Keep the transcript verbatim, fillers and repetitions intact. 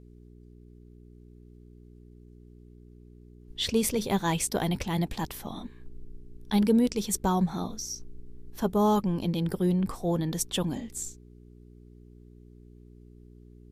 Schließlich erreichst du eine kleine Plattform. Ein gemütliches Baumhaus, verborgen in den grünen Kronen des Dschungels.